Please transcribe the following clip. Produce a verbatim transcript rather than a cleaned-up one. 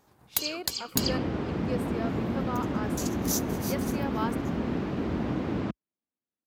share अफ्जल् इत्यस्य विधवा आसीत्, यस्य वास्